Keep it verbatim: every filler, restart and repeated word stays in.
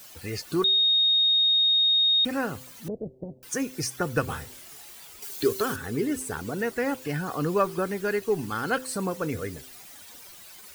Restaurant म त साँच्चै स्तब्ध भएँ। त्यो त हामीले सामान्यतया त्यहाँ अनुभव गर्ने गरेको मानकसम्म पनि होइन।